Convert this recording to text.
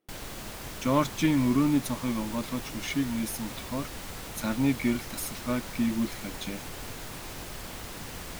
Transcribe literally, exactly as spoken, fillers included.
Жоржийн өрөөний цонхыг онгойлгож хөршийг нээсэн болохоор царны гэрэл тасалгааг гээгүүлэх ажээ.